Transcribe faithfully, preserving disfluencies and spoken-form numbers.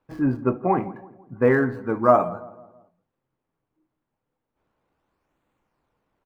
This is the point. There's the rub.